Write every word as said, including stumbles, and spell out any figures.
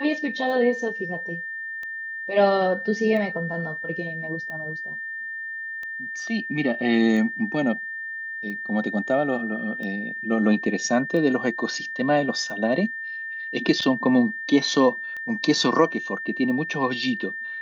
había escuchado de eso, fíjate. Pero tú sígueme contando porque me gusta, me gusta. Sí, mira, eh, bueno, eh, como te contaba, lo, lo, eh, lo- lo interesante de los ecosistemas de los salares es que son como un queso, un queso Roquefort que tiene muchos hoyitos.